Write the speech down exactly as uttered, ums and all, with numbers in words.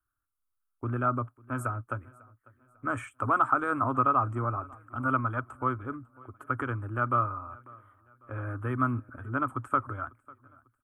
كل لعبة بتنازع عن التانية. ماشي، طب أنا حاليًا أقدر ألعب دي وألعب دي. أنا لمّا لعبت فايف إم كنت فاكر إن اللعبة آآ دايمًا اللي أنا كنت فاكره يعني،